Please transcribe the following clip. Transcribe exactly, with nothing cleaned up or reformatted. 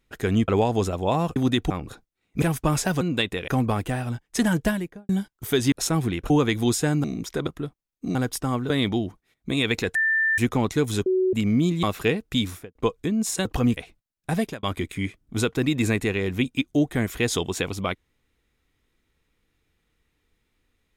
reconnu valoir vos avoirs et vous dépendre. Mais quand vous pensez à votre d'intérêt, compte bancaire, tu sais, dans le temps à l'école, là, vous faisiez sans vous les pros avec vos scènes, c'était là, dans la petite enveloppe, bien beau. Mais avec le t- vieux compte-là, vous obtenez des milliers en frais, puis vous ne faites pas une cent de premier prêt. Avec la banque Q, vous obtenez des intérêts élevés et aucun frais sur vos services bancaires.